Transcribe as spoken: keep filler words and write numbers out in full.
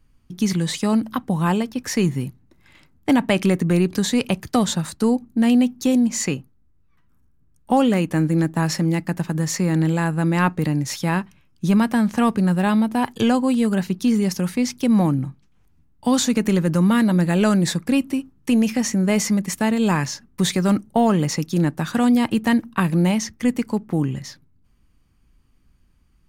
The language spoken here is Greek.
λοσιών από γάλα και ξύδι. Δεν απέκλεια την περίπτωση εκτός αυτού να είναι και νησί. Όλα ήταν δυνατά σε μια καταφαντασίαν Ελλάδα με άπειρα νησιά, γεμάτα ανθρώπινα δράματα λόγω γεωγραφικής διαστροφής και μόνο. Όσο για τη Λεβεντομάνα Μεγαλόνισσο Κρήτη, την είχα συνδέσει με τη Σταρελάς, που σχεδόν όλες εκείνα τα χρόνια ήταν αγνές κριτικοπούλες.